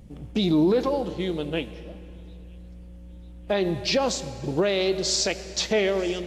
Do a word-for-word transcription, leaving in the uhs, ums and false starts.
belittled human nature and just bred sectarian